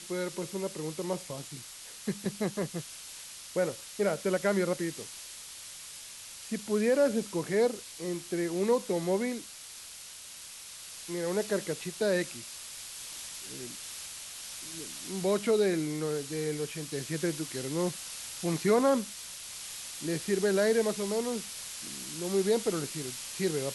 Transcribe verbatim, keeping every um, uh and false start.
puede haber puesto una pregunta más fácil. Bueno, mira, te la cambio rapidito. Si pudieras escoger entre un automóvil, mira, una carcachita X, un bocho del, del ochenta y siete, tú quieres, ¿no? Funcionan, le sirve el aire más o menos, no muy bien, pero le sirve, sirve, ¿va?